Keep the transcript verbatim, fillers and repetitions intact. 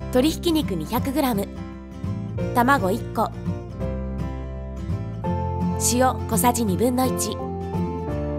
鶏ひき肉 にひゃくグラム、卵いっこ、塩小さじにぶんのいち、